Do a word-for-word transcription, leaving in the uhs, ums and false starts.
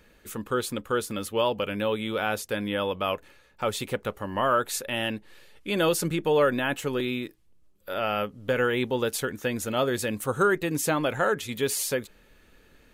from person to person as well, but I know you asked Danielle about how she kept up her marks. And, you know, some people are naturally uh, better able at certain things than others. And for her, it didn't sound that hard. She just said